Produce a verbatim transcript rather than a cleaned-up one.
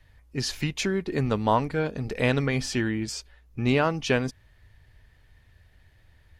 is featured in the manga and anime series Neon Genesis.